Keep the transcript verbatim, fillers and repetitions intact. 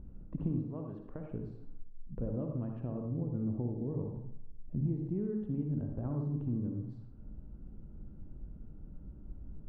The king's love is precious, but I love my child more than the whole world, and he is dearer to me than a thousand kingdoms.